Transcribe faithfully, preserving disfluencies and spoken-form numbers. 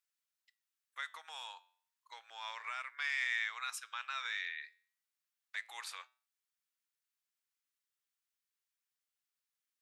Fue como, como ahorrarme una semana de, de curso.